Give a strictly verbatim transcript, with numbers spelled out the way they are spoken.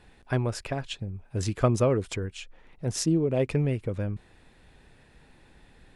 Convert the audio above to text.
I must catch him as he comes out of church, and see what I can make of him.